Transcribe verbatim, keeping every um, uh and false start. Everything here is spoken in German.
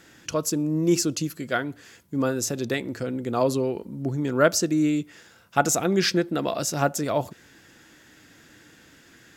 trotzdem nicht so tief gegangen, wie man es hätte denken können. Genauso Bohemian Rhapsody hat es angeschnitten, aber es hat sich auch